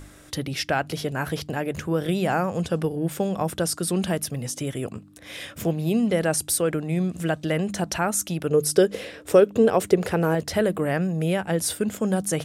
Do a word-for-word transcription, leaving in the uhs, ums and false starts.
Die staatliche Nachrichtenagentur R I A unter Berufung auf das Gesundheitsministerium. Fomin, der das Pseudonym Wladlen Tatarski benutzte, folgten auf dem Kanal Telegram mehr als fünfhundertsechzig